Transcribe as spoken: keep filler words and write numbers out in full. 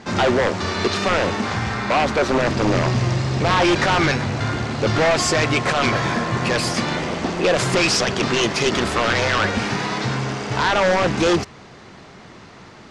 I won't. It's fine. Boss doesn't have to know. Nah, you're coming. The boss said you're coming. Just, you got a face like you're being taken for an errand. I don't want Gates